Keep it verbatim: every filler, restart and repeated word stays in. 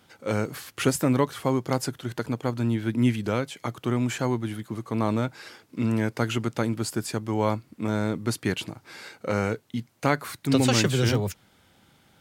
Przez ten rok trwały prace, których tak naprawdę nie, nie widać, a które musiały być wykonane tak, żeby ta inwestycja była bezpieczna. I tak w tym to momencie... To co się wydarzyło?